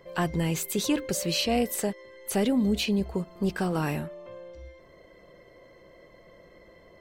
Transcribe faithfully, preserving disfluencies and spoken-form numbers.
Одна из стихир посвящается царю-мученику Николаю.